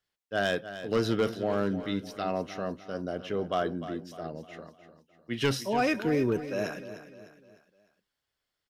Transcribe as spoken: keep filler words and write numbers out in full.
that Elizabeth Warren beats Donald Trump than that Joe Biden beats Donald Trump. We just. Oh, I agree with that.